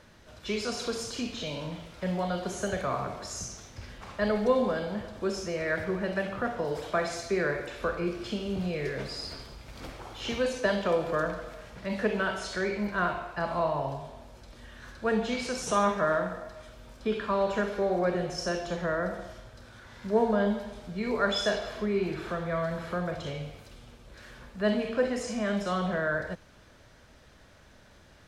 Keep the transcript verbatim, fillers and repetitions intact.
Jesus was teaching in one of the synagogues, and a woman was there who had been crippled by spirit for eighteen years. She was bent over and could not straighten up at all. When Jesus saw her, he called her forward and said to her, "Woman, you are set free from your infirmity." Then he put his hands on her